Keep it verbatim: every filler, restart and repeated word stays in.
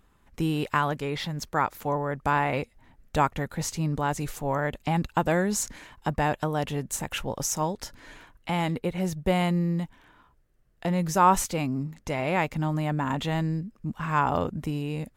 The allegations brought forward by Doctor Christine Blasey Ford and others about alleged sexual assault. And it has been an exhausting day. I can only imagine how the